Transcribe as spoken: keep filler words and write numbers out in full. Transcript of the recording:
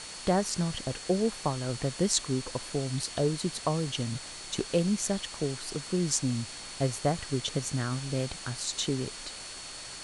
does not at all follow that this group of forms owes its origin to any such course of reasoning as that which has now led us to it.